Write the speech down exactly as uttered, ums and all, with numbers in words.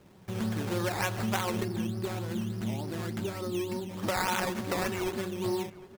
To the rat found in the gutter, all their guttural cries can't even move.